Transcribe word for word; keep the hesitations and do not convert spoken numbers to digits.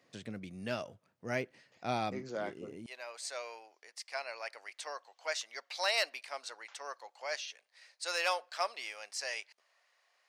is going to be no, right? Um, exactly. You know, so it's kind of like a rhetorical question. Your plan becomes a rhetorical question. So they don't come to you and say,